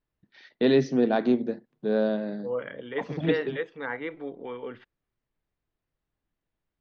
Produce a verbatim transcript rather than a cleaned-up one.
ايه الاسم العجيب ده ده هو الاسم محطوط فيه، فيه الاسم عجيب و- و-